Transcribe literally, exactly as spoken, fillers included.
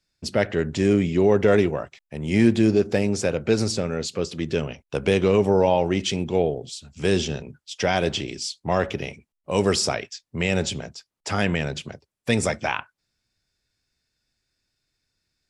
inspector do your dirty work and you do the things that a business owner is supposed to be doing, the big overall reaching goals, vision, strategies, marketing, oversight, management, time management, things like that.